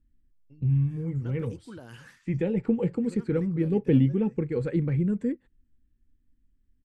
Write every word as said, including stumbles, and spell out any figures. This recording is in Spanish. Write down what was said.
Muy Una buenos. película. Literal, es como, es como si Una estuviéramos película, viendo películas, literalmente. porque, o sea, imagínate